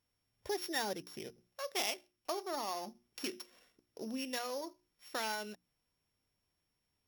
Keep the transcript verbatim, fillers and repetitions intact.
Personality cute. Okay. Overall, cute. We know from